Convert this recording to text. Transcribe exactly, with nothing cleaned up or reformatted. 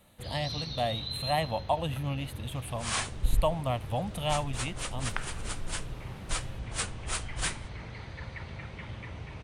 Eigenlijk bij vrijwel alle journalisten een soort van standaard wantrouwen zit aan